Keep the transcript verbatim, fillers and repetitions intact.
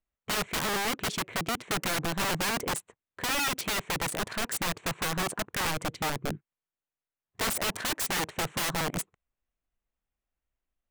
der für eine mögliche Kreditvergabe relevant ist, können mithilfe des Ertragswertverfahrens abgeleitet werden. Das Ertragswertverfahren ist